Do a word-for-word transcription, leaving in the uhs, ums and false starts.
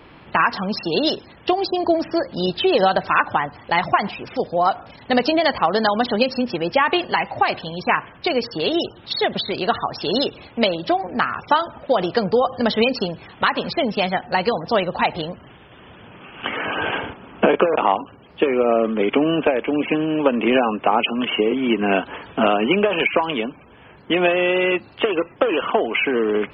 达成协议，中兴公司以巨额的罚款来换取复活。那么今天的讨论呢，我们首先请几位嘉宾来快评一下这个协议是不是一个好协议，美中哪方获利更多？那么首先请马鼎盛先生来给我们做一个快评。哎，各位好。这个美中在中兴问题上达成协议呢，呃，应该是双赢，因为这个背后是